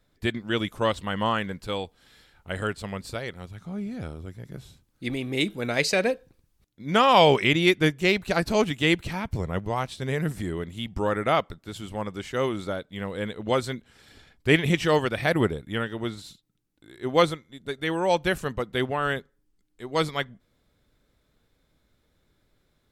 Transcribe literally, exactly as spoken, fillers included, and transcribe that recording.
didn't really cross my mind until I heard someone say it. And I was like, oh, yeah. I was like, I guess. You mean me when I said it? No, idiot. The Gabe, I told you, Gabe Kaplan. I watched an interview, and he brought it up. This was one of the shows that, you know, and it wasn't, they didn't hit you over the head with it. You know, it was, it wasn't, they were all different, but they weren't, it wasn't like,